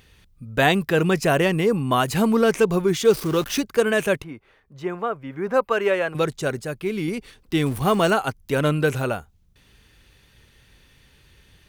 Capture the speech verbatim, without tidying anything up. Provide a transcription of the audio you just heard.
Bank कर्मचाऱ्याने माझ्या मुलाचं भविष्य सुरक्षित करण्यासाठी जेव्हा विविध पर्यायांवर चर्चा केली तेव्हा मला अत्यानंद झाला.